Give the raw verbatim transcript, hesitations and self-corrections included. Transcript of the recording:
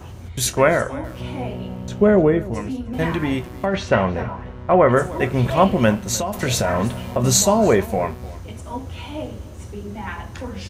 Square. Okay. Square waveforms tend to be harsh sounding. However, they can complement the softer sound of the saw waveform. It's okay to be mad for sure.